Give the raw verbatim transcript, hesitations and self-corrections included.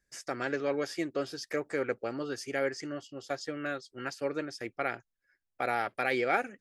tamales o algo así, entonces creo que le podemos decir a ver si nos, nos hace unas, unas órdenes ahí para, para, para llevar